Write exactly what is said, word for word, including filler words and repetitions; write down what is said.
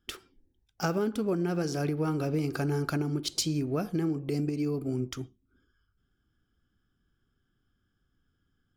Abantu bonna bazaalibwa nga benkanankana mu kitiibwa ne mu ddembe ly'obuntu.